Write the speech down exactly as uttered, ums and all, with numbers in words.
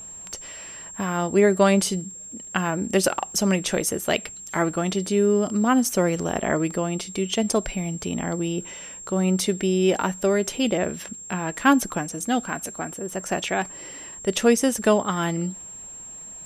Uh, we were going to, um, there's so many choices. Like, are we going to do Montessori led? Are we going to do gentle parenting? Are we going to be authoritative? Uh, consequences, no consequences, et cetera. The choices go on